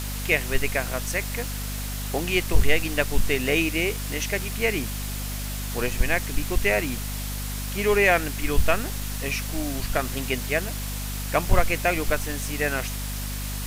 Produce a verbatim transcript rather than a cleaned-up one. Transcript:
Kerbedekaratzek ongi etorria egindakote leire neskatipiari, Oresmenak bikoteari, kirorean pilotan, esku uskan trinkentian, kanporaketak jokatzen ziren